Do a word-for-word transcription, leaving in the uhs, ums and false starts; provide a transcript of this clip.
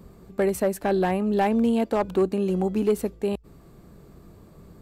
बड़े साइज़ का lime lime नहीं है तो आप दो तीन लीमू भी ले सकते हैं।